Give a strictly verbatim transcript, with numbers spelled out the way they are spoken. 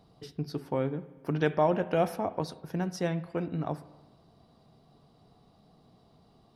Berichten zufolge wurde der Bau der Dörfer aus finanziellen Gründen auf